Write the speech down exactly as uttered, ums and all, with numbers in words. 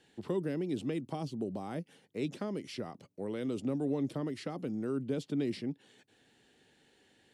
Programming is made possible by A Comic Shop, Orlando's number one comic shop and nerd destination.